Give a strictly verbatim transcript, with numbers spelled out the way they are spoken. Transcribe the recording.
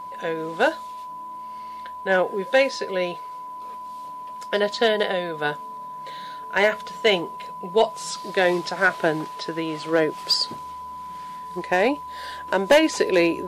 over. Now we've basically, when I turn it over, I have to think what's going to happen to these ropes. Okay, and basically